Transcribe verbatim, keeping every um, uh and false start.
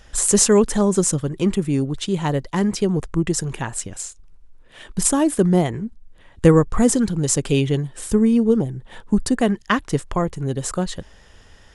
Cicero tells us of an interview which he had at Antium with Brutus and Cassius. Besides the men, there were present on this occasion three women who took an active part in the discussion.